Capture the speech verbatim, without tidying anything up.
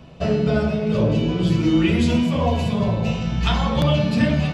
Everybody knows the reason for fall. I want to